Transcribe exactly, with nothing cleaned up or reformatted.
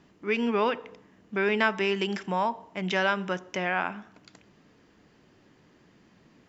Ring Road, Marina Bay Link Mall and Jalan Bahtera